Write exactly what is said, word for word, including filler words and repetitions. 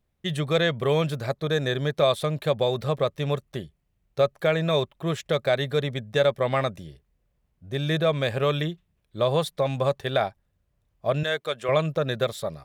ଏହି ଯୁଗରେ ବ୍ରୋଞ୍ଜ ଧାତୁରେ ନିର୍ମିତ ଅସଂଖ୍ୟ ବୌଦ୍ଧ ପ୍ରତିମୂର୍ତ୍ତି ତତ୍କାଳୀନ ଉତ୍କୃଷ୍ଟ କାରିଗରୀ ବିଦ୍ୟାର ପ୍ରମାଣ ଦିଏ । ଦିଲ୍ଲୀର ମେହ୍ରୌଲି ଲୌହସ୍ତମ୍ଭ ଥିଲା ଅନ୍ୟ ଏକ ଜ୍ୱଳନ୍ତ ନିଦର୍ଶନ ।